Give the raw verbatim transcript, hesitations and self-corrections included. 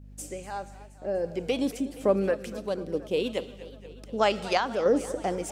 They have uh, the benefit from P D E one blockade, while the others, and